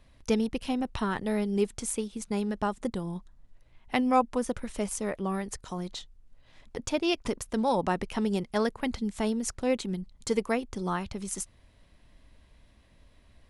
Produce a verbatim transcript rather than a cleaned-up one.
Demi became a partner and lived to see his name above the door, and Rob was a professor at Lawrence College. But Teddy eclipsed them all by becoming an eloquent and famous clergyman, to the great delight of his